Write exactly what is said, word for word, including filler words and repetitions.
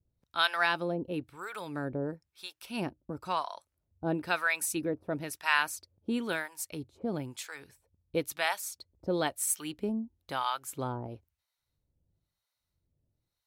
Unraveling a brutal murder he can't recall. Uncovering secrets from his past, he learns a chilling truth. It's best to let sleeping dogs lie.